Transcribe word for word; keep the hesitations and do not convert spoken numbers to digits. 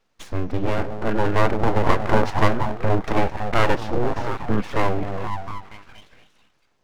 Se hundía a lo largo de la costa entre Arsuf y Saúd.